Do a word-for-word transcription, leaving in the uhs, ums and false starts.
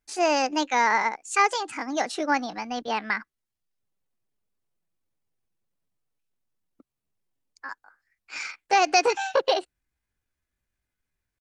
是那个萧敬腾有去过你们那边吗？哦，对对对，